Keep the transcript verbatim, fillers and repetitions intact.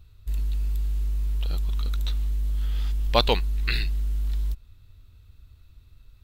Так вот как-то. Потом.